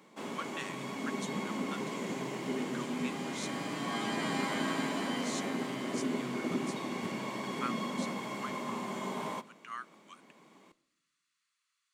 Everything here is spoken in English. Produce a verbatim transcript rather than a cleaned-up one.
One day, Prince would go hunting. He'd go in pursuit of the stories of the other huntsmen and found himself quite alone in the middle of a dark wood.